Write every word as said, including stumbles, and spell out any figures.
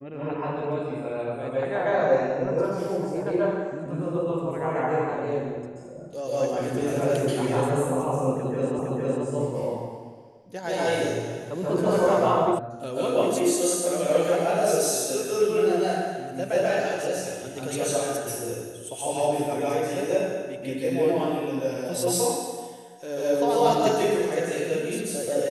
مستمر لحد دلوقتي، فبقت حاجة منافسة جميلة إن أنت تقدر تتفرج عليها جامد. اه بعد كده دلوقتي الأحداث اللي حصلت وكده وكده بالظبط. اه دي دي حقيقة. حقيقة. طب أنت اتفرجت على عربي؟ آه، ون ون بيس بس اتفرجت على كام حلقة بس، تقدر تقول إن أنا متابع الأحداث. يعني عندي كذا واحد صحابي بيتابعوا حاجات زي كده بيتكلموا عن القصة. آه، وطبعا أنت بتكتب حاجات زي كده.